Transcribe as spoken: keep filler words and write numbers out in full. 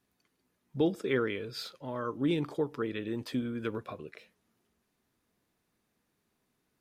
Both areas are reincorporated into the republic.